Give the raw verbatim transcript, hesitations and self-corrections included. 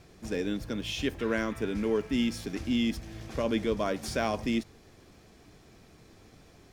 Then it's going to shift around to the northeast, to the east, probably go by southeast.